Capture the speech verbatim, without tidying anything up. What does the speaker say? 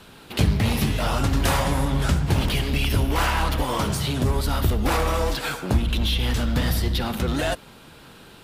We can be the unknown, we can be the wild ones, heroes of the world. We can share the message of the love.